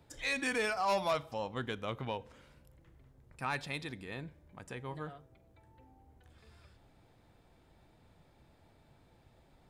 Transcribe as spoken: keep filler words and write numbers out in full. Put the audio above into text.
Ended it. Oh, my fault. We're good, though. Come on. Can I change it again? My takeover? No.